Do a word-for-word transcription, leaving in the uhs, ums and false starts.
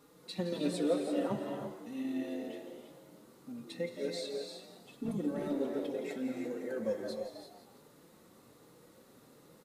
ten minutes are up now, and I'm going to take this, just move it around a little bit to make sure no more air bubbles.